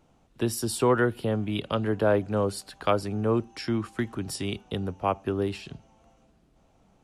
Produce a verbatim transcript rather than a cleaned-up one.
This disorder can be underdiagnosed, causing no true frequency in the population.